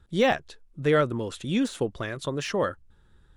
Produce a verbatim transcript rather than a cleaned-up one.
Yet, they are the most useful plants on the shore.